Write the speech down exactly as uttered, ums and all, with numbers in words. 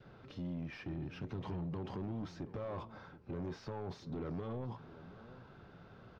qui, chez chacun d'entre nous, sépare la naissance de la mort.